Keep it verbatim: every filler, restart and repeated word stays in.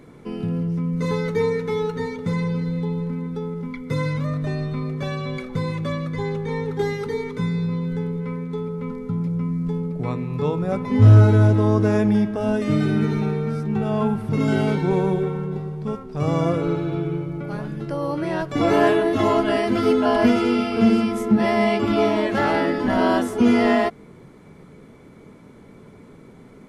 Cuando me acuerdo de mi país, naufrago total. Cuando me acuerdo de mi país, me quiebran las nieves.